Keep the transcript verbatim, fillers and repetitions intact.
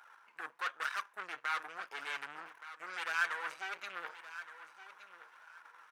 ɗo goɗɗo hakkunde baaba mum e nene mum yummiraɗo o heedimo